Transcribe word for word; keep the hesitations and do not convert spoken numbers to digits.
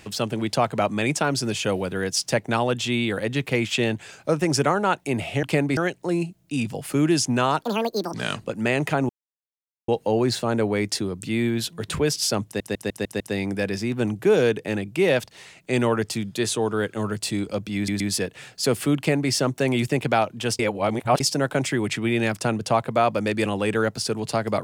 of something we talk about many times in the show, whether it's technology or education, other things that are not inherent, can be inherently evil. Food is not inherently evil, no. But mankind will always find a way to abuse or twist something th- th- th- thing that is even good and a gift in order to disorder it, in order to abuse it. So food can be something you think about just, yeah, well, I mean, waste in our country, which we didn't have time to talk about, but maybe in a later episode we'll talk about